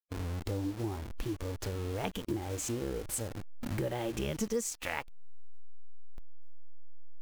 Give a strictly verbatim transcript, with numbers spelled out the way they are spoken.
don't want people to recognize you, it's a good idea to distract